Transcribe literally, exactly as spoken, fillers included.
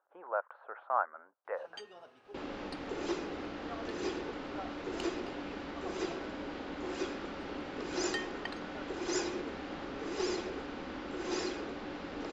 He left Sir Simon dead.